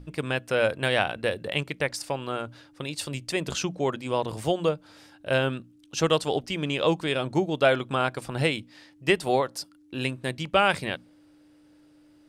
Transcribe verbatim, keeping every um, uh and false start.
met uh, nou ja, de, de ankertekst van, uh, van iets van die twintig zoekwoorden die we hadden gevonden. Um, zodat we op die manier ook weer aan Google duidelijk maken van... hey, dit woord linkt naar die pagina.